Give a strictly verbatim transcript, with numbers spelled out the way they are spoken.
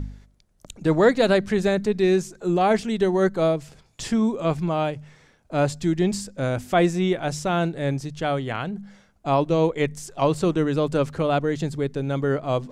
The work that I presented is largely the work of two of my uh, students, uh, Faizi Hassan and Zichao Yan, although it's also the result of collaborations with a number of